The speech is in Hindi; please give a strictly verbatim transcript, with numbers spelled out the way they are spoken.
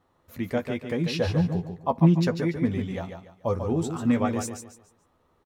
अफ्रीका के कई शहरों को अपनी चपेट में ले लिया और रोज आने वाले